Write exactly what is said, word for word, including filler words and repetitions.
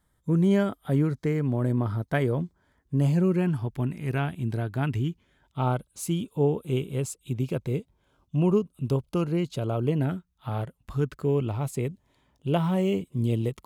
ᱩᱱᱤᱭᱟᱜ ᱟᱹᱭᱩᱨᱛᱮ ᱢᱚᱬᱮ ᱢᱟᱦᱟ ᱛᱟᱭᱚᱢ ᱱᱮᱦᱨᱩ ᱨᱮᱱ ᱦᱚᱯᱚᱱ ᱮᱨᱟ ᱤᱱᱫᱤᱨᱟ ᱜᱟᱱᱫᱷᱤ ᱟᱨ ᱥᱤ ᱳ ᱮ ᱮᱥ ᱤᱫᱤ ᱠᱟᱛᱮ ᱢᱩᱲᱩᱫ ᱫᱚᱯᱛᱚᱨ ᱨᱮᱭ ᱪᱟᱞᱟᱣ ᱞᱮᱱᱟ ᱟᱨ ᱯᱷᱟᱹᱫᱽ ᱠᱚ ᱞᱟᱦᱟ ᱥᱮᱫ ᱞᱟᱦᱟᱭᱮ ᱧᱮᱞ ᱞᱮᱫ